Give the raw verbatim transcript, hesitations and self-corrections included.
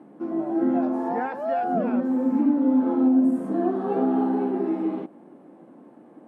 Yes, yes, yes, yes.